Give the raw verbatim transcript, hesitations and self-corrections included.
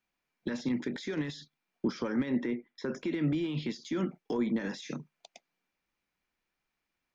Las infecciones, usualmente, se adquieren vía ingestión o inhalación.